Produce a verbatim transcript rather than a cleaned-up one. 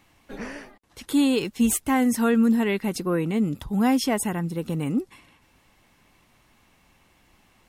특히 비슷한 설 문화를 가지고 있는 동아시아 사람들에게는